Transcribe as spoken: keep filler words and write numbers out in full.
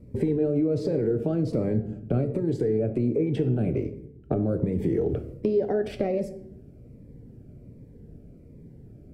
Female U S Senator Feinstein died Thursday at the age of ninety. I'm Mark Mayfield. The Archdiocese